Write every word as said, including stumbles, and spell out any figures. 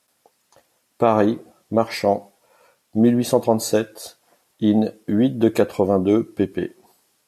Paris, Marchand, mille huit cent trente-sept, in. huit de quatre-vingt-deux, pp.